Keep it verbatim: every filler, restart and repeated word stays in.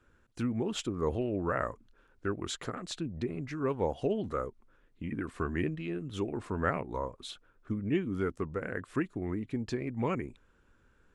Through most of the whole route, there was constant danger of a holdup, either from Indians or from outlaws, who knew that the bag frequently contained money.